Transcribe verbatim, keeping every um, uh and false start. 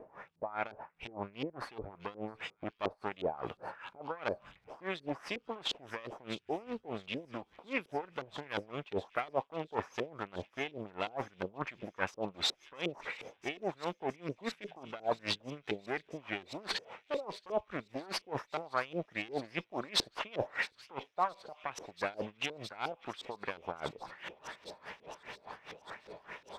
para reunir o seu rebanho e pastoreá-lo. Agora, se os discípulos tivessem entendido o que verdadeiramente estava acontecendo naquele milagre da multiplicação dos pães, eles não teriam dificuldades de entender que Jesus era o próprio Deus que estava entre eles e por isso tinha total capacidade de andar por sobre as águas.